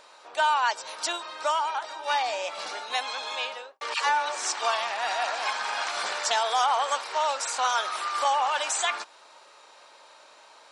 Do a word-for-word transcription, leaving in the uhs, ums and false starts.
Guards to Broadway, remember me to Herald Square. Tell all the folks on forty-second